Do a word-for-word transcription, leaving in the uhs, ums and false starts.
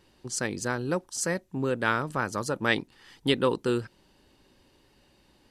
xảy ra lốc sét, mưa đá và gió giật mạnh, nhiệt độ từ